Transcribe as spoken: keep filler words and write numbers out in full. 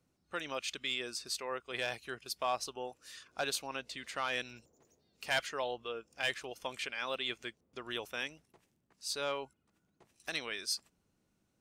pretty much to be as historically accurate as possible. I just wanted to try and capture all of the actual functionality of the, the real thing. So, anyways,